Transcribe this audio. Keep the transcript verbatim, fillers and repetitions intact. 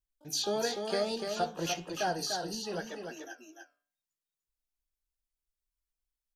L'ascensore Kane fa precipitare e salire la cabina.